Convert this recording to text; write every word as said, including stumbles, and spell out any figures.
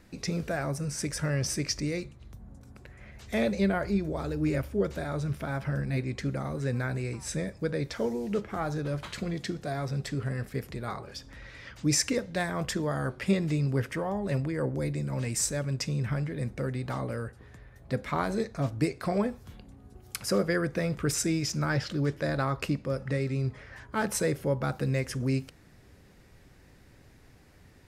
eighteen thousand six hundred sixty-eight dollars. And in our e-wallet, we have four thousand five hundred eighty-two dollars and ninety-eight cents with a total deposit of twenty-two thousand two hundred fifty dollars. We skip down to our pending withdrawal, and we are waiting on a one thousand seven hundred thirty dollars deposit of Bitcoin. So if everything proceeds nicely with that, I'll keep updating, I'd say for about the next week.